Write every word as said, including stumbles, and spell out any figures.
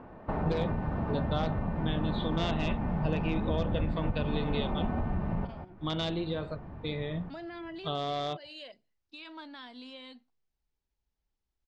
गए लद्दाख। मैंने सुना है, हालांकि और कंफर्म कर लेंगे अपन। हाँ, मनाली जा सकते हैं। मनाली तो आ, वही है कि ये मनाली है,